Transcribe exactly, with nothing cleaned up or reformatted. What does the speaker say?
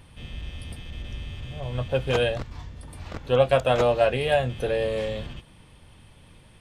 Una especie de... Yo lo catalogaría entre